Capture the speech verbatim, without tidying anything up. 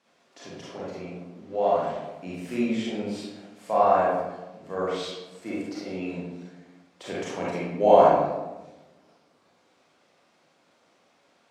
to twenty-one. Ephesians five, verse fifteen to twenty-one.